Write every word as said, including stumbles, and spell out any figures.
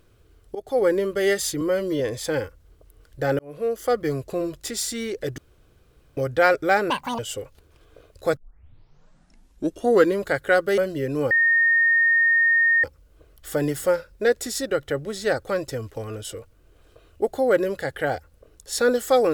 Wokɔ w'anim bɛyɛ siman miɛnsa da ne ho fa benkum tisi adu modala na so. Wokɔ w'anim kakra bɛyɛ mienu a fanifa na tisi Doctor Buzia Kwantempɔn no so. Wokɔ w'anim kakra sanifa